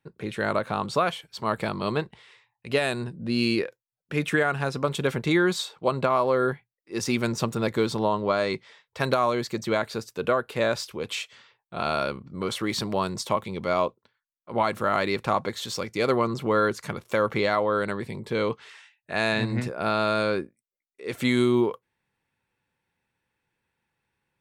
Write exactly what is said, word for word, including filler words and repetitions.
patreon.com slash smartcountmoment. Again, the Patreon has a bunch of different tiers. one dollar is even something that goes a long way. ten dollars gets you access to the Darkcast, which uh, most recent ones talking about a wide variety of topics, just like the other ones where it's kind of therapy hour and everything too. And mm-hmm. uh, if you